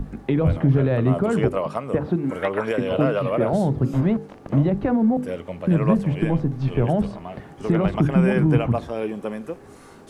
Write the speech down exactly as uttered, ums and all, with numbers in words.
Et lorsque bueno, j'allais à l'école, personne ne me différent, entre guillemets, mais il n'y a qu'un moment où je note justement cette différence, c'est lorsque tout le monde va au foot.